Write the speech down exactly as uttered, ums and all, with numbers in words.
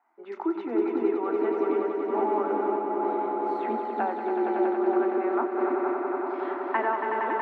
Du coup, tu as eu des grossesses uniquement euh, suite à des contrats de P M A ? Alors,